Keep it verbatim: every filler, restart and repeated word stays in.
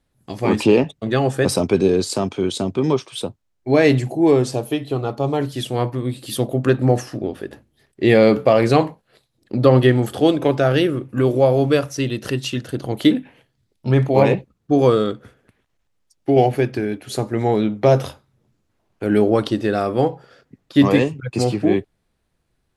Enfin, ils Ok. sont sanguins en Ah, fait. c'est un peu, des- c'est un peu, c'est un peu moche tout ça. Ouais, et du coup, euh, ça fait qu'il y en a pas mal qui sont un peu, qui sont complètement fous en fait. Et euh, par exemple, dans Game of Thrones, quand t'arrives, le roi Robert, tu sais, il est très chill, très tranquille. Mais pour, av- Ouais. pour, euh, pour en fait euh, tout simplement euh, battre euh, le roi qui était là avant, qui était Ouais. Qu'est-ce complètement qu'il fou. fait?